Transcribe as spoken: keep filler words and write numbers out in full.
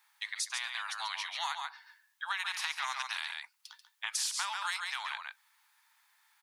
You can stay in there as long as you want. You're ready to take on the day. And smell great doing it.